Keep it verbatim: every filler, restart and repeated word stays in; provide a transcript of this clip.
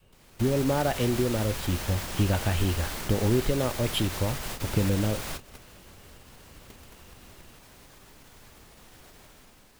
Nyuol mara en dwe mar ochiko higa ka higa, to owetena ochiko okelona